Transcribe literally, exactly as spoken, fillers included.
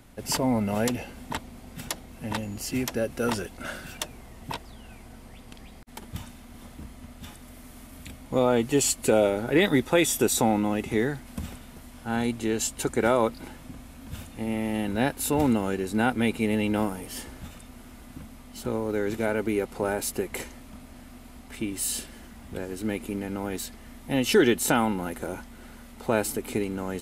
that solenoid and see if that does it. Well, I just uh, I didn't replace the solenoid here. I just took it out, and that solenoid is not making any noise. So there's got to be a plastic piece that is making a noise, and it sure did sound like a plastic hitting noise.